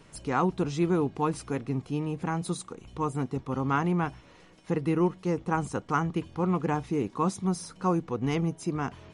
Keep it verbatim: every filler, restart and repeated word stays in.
Autor živeo u Poljskoj, Argentini i Francuskoj. Poznat je po romanima Ferdirurke, Transatlantik, Pornografija i kosmos, kao i po dnevnicima